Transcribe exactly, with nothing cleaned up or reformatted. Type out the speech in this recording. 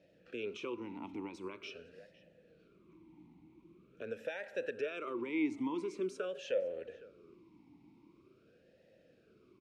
being children of the resurrection. And the fact that the dead are raised, Moses himself showed